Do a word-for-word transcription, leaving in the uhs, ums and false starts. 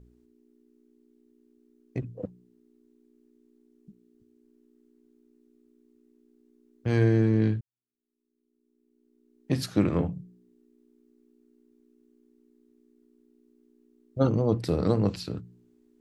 へえ、え、作るの？な、何月何月？